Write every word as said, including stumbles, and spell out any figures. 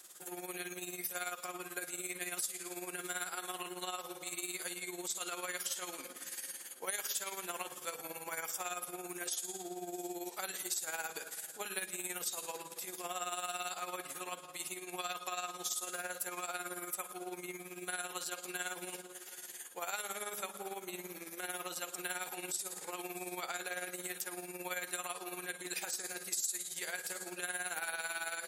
ينقضون الميثاق والذين يصلون ما أمر الله به أن يوصل ويخشون ويخشون ربهم ويخافون سوء الحساب والذين صبروا ابتغاء وجه ربهم وأقاموا الصلاة وأنفقوا مما رزقناهم وأنفقوا مما رزقناهم سرا وعلانية ويدرؤون بالحسنة السيئة أولئك